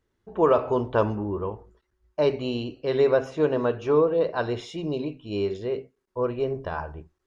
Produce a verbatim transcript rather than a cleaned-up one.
La cupola con tamburo è di elevazione maggiore alle simili chiese orientali.